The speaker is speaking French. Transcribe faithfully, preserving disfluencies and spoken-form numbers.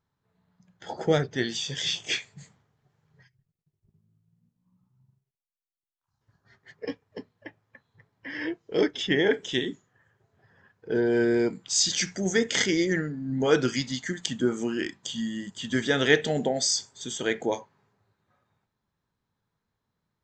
Pourquoi un téléphérique? Ok, ok. Euh, si tu pouvais créer une mode ridicule qui devrait, qui, qui deviendrait tendance, ce serait quoi?